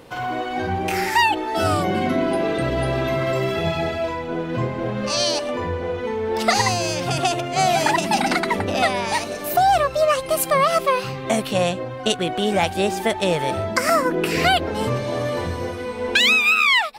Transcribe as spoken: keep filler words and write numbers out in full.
it'll be like this forever. Okay, it will be like this forever. Oh, Cartman!